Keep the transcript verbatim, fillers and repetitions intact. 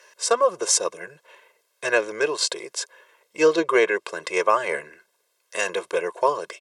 Some of the southern and of the middle states yield a greater plenty of iron, and of better quality.